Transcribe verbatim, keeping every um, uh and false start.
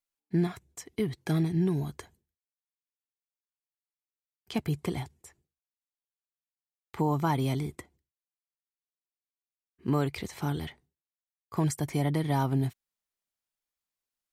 Natt utan nåd. Kapitel ett. På Vargalid. Mörkret faller, konstaterade Ravn